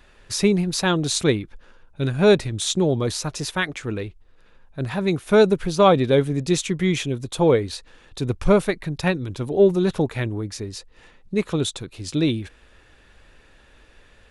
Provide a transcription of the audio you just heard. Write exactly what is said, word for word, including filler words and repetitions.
seen him sound asleep, and heard him snore most satisfactorily, and having further presided over the distribution of the toys, to the perfect contentment of all the little Kenwigses, Nicholas took his leave.